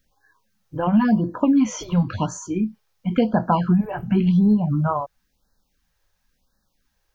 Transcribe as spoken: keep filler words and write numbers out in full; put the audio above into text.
Dans l'un des premiers sillons tracés était apparu un bélier en or.